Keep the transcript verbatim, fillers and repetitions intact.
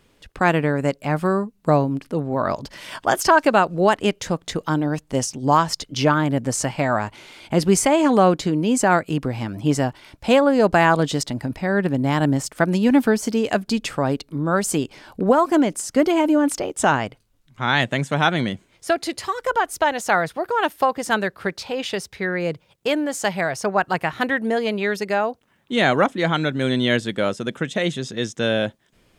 predator that ever roamed the world. Let's talk about what it took to unearth this lost giant of the Sahara as we say hello to Nizar Ibrahim. He's a paleobiologist and comparative anatomist from the University of Detroit Mercy. Welcome. It's good to have you on Stateside. Hi, thanks for having me. So to talk about Spinosaurus, we're going to focus on the Cretaceous period in the Sahara. So what, like one hundred million years ago? Yeah, roughly one hundred million years ago. So the Cretaceous is the